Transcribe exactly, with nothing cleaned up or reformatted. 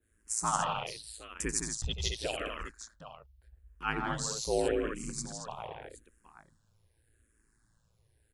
Sides, tis pitch dark, dark. I was sorely inspired.